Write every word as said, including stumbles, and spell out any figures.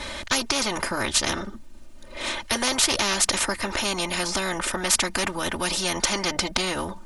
I did encourage them. And then she asked if her companion had learned from Mister Goodwood what he intended to do.